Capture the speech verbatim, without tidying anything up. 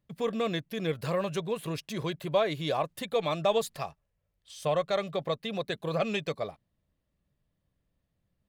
ପୂର୍ଣ୍ଣ ନୀତି ନିର୍ଦ୍ଧାରଣ ଯୋଗୁଁ ସୃଷ୍ଟି ହୋଇଥିବା ଏହି ଆର୍ଥିକ ମାନ୍ଦାବସ୍ଥା ସରକାରଙ୍କ ପ୍ରତି ମୋତେ କ୍ରୋଧାନ୍ୱିତ କଲା।